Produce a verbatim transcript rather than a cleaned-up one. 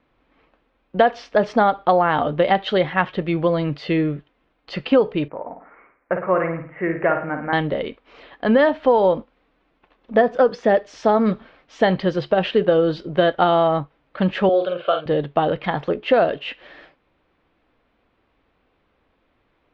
that's that's not allowed. They actually have to be willing to to kill people, according to government mandate. And therefore, that's upset some centers, especially those that are controlled and funded by the Catholic Church.